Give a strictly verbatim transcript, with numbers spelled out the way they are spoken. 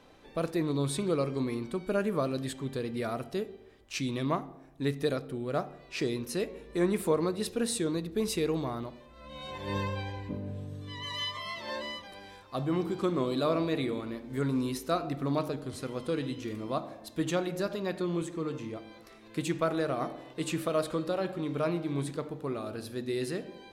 partendo da un singolo argomento per arrivare a discutere di arte, cinema, letteratura, scienze e ogni forma di espressione di pensiero umano. Abbiamo qui con noi Laura Merione, violinista, diplomata al Conservatorio di Genova, specializzata in etnomusicologia, che ci parlerà e ci farà ascoltare alcuni brani di musica popolare svedese,